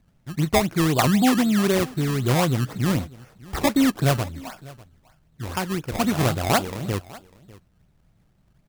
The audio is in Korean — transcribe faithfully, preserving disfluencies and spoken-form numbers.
일단 그 완보동물의 그 영어 명칭은 터비그라다입니다. 터비그라다. 네.